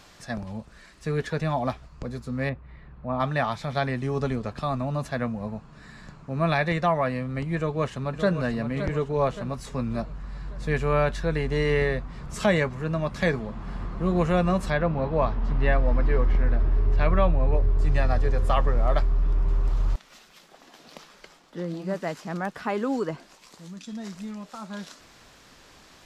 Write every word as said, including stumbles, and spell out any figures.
采蘑菇。这回车停好了，我就准备我俺们俩上山里溜达溜达，看看能不能采着蘑菇。我们来这一道啊，也没遇着过什么镇子，也没遇着过什么村子，所以说车里的菜也不是那么太多。如果说能采着蘑菇啊，今天我们就有吃的；采不着蘑菇，今天呢就得砸脖了。这是一个在前面开路的。我们现在已经进入大山。